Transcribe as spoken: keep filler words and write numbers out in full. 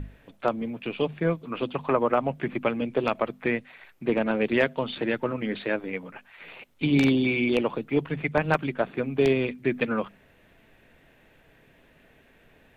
también muchos socios. Nosotros colaboramos principalmente en la parte de ganadería con SERIA con la Universidad de Évora. Y el objetivo principal es la aplicación de, de tecnología